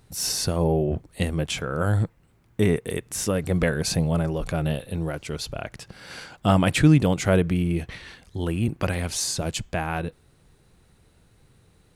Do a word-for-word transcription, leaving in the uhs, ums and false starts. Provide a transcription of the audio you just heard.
so immature. It, it's like embarrassing when I look on it in retrospect. Um, I truly don't try to be late, but I have such bad